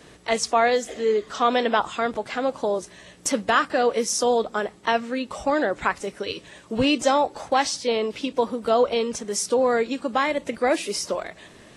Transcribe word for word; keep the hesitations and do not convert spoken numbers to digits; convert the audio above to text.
As far as the comment about harmful chemicals, tobacco is sold on every corner practically. We don't question people who go into the store. You could buy it at the grocery store.